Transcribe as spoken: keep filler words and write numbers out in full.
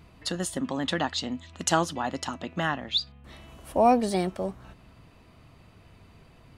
with a simple introduction that tells why the topic matters. For example,